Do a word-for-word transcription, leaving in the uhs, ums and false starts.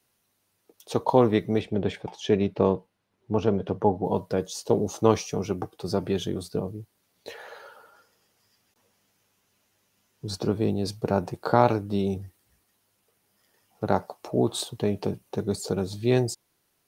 Cokolwiek myśmy doświadczyli, to możemy to Bogu oddać z tą ufnością, że Bóg to zabierze i uzdrowi. Uzdrowienie z bradykardii, rak płuc, tutaj to, tego jest coraz więcej.